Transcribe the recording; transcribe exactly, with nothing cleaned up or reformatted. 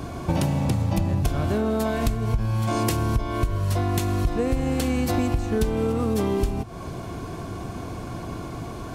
another way. Please be true.